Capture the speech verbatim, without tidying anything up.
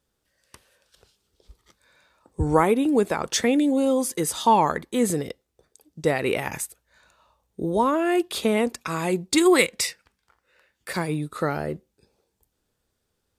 "Riding without training wheels is hard, isn't it?" Daddy asked. "Why can't I do it?" Caillou cried.